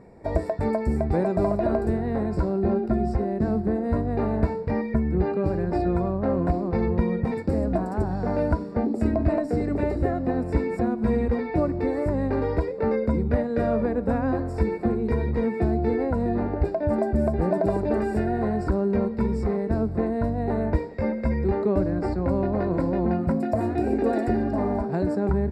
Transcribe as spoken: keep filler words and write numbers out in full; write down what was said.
Perdóname, solo quisiera ver tu corazón. Te vas sin decirme nada, sin saber un porqué. Dime la verdad, si fui yo el que fallé. Perdóname, solo quisiera ver tu corazón. Al saber